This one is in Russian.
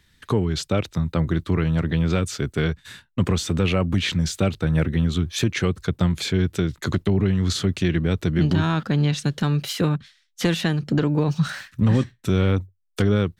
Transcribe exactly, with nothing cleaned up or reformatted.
Пиковые старты, ну, там, говорит, уровень организации, это, ну, просто даже обычные старты они организуют. Все четко, там все это, какой-то уровень высокий, ребята бегут. Да, конечно, там все совершенно по-другому. Ну вот э, тогда